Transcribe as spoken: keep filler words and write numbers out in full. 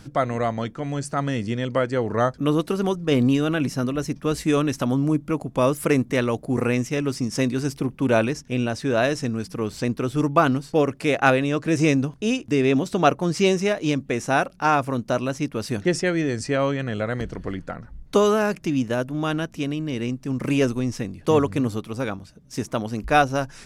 El panorama hoy, ¿cómo está Medellín y el Valle de Aburrá? Nosotros hemos venido analizando la situación, estamos muy preocupados frente a la ocurrencia de los incendios estructurales en las ciudades, en nuestros centros urbanos, porque ha venido creciendo y debemos tomar conciencia y empezar a afrontar la situación. ¿Qué se evidencia hoy en el área metropolitana? Toda actividad humana tiene inherente un riesgo de incendio, todo uh-huh. lo que nosotros hagamos, si estamos en casa,